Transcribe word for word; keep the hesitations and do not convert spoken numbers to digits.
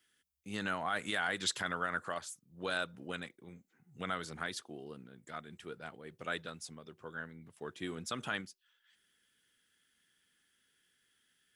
you know, I, yeah, I just kind of ran across web when it, when I was in high school and got into it that way, but I'd done some other programming before too. And sometimes